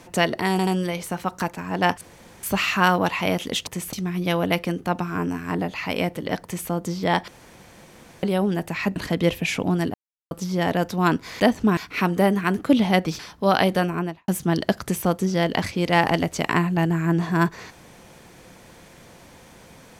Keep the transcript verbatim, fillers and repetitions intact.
الآن ليس فقط على الصحة والحياة الاجتماعية ولكن طبعا على الحياة الاقتصادية. اليوم نتحدث الخبير في الشؤون الاقتصادية رضوان دثمة حمدان عن كل هذه وأيضا عن الأزمة الاقتصادية الأخيرة التي أعلن عنها